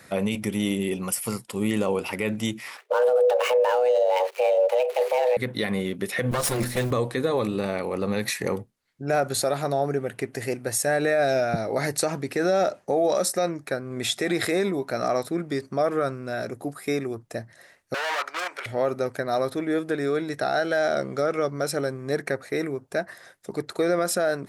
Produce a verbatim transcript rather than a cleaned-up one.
نجري المسافات الطويلة والحاجات دي. انا كنت بحب قوي الخيل. انت ليك في الخيل؟ يعني بتحب اصلا الخيل بقى وكده ولا ولا مالكش فيه قوي؟ لا بصراحة أنا عمري ما ركبت خيل، بس أنا ليا واحد صاحبي كده هو أصلا كان مشتري خيل وكان على طول بيتمرن ركوب خيل وبتاع. هو مجنون بالحوار ده، وكان على طول يفضل يقول لي تعالى نجرب مثلا نركب خيل وبتاع. فكنت كل مثلا